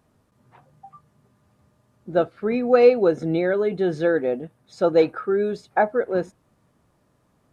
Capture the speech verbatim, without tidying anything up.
The freeway was nearly deserted, so they cruised effortlessly